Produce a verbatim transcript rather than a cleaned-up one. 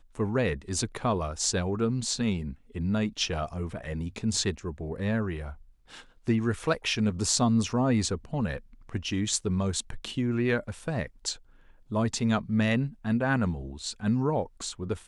for red is a colour seldom seen in nature over any considerable area. The reflection of the sun's rays upon it produced the most peculiar effect, lighting up men and animals and rocks with a